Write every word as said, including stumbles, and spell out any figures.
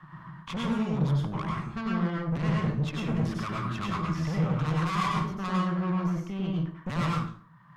June was born. Then June discovered John sailed out of the room escape. Now,